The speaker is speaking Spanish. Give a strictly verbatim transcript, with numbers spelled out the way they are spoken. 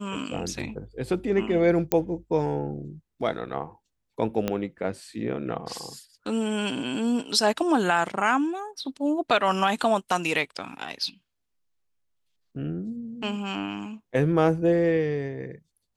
Mm, Bastante sí. interesante. Eso tiene que Mm, ver un poco con, bueno, no, con comunicación, no. s- mm, o sea, es como la rama, supongo, pero no es como tan directo a eso. Mm, Ujú. es más de,